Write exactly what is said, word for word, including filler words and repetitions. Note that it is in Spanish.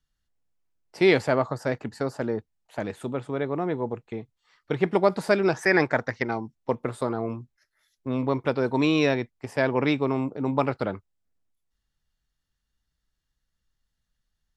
Sí, o sea, bajo esa descripción sale sale súper, súper económico porque, por ejemplo, ¿cuánto sale una cena en Cartagena por persona? Un, un buen plato de comida, que, que sea algo rico en un, en un buen restaurante.